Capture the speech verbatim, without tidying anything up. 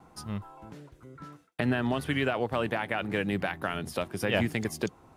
Mm. And then once we do that, we'll probably back out and get a new background and stuff, because I yeah. do think it's